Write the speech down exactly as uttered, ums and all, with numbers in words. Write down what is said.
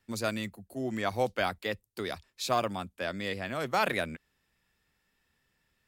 semmoisia niin kuin kuumia hopeakettuja, charmantteja miehiä. Ne oli värjännyt.